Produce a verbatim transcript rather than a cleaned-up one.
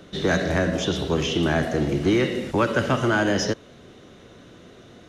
بطبيعة الحال باش تسبق الاجتماعات التمهيدية، واتفقنا على